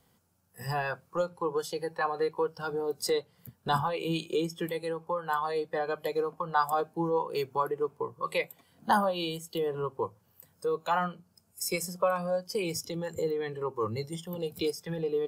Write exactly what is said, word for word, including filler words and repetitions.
হ্যাঁ প্রয়োগ করব, সেক্ষেত্রে আমাদের করতে হবে হচ্ছে না হয় এই এইচ টু ট্যাগের উপর, না হয় এই প্যারাগ্রাফ ট্যাগের উপর, না হয় পুরো এই বডির উপর, ওকে, না হয় এই এইচটিএমএল এর উপর। তো কারণ সিএসএস করা হচ্ছে এইচটিএমএল এলিমেন্টের উপর, নির্দিষ্ট কোনো একটি এইচটিএমএল এলিমেন্ট